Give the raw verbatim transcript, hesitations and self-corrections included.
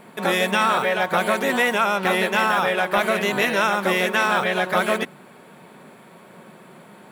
Mena, cago de mena, mena, cago de mena, mena, cago de